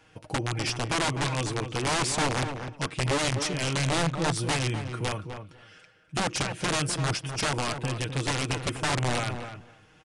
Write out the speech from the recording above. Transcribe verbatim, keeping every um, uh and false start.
A kommunista barokban az volt a jelszó, hogy aki nincs ellenünk, az velünk van. Gyurcsány Ferenc most csavart egyet az eredeti formulán.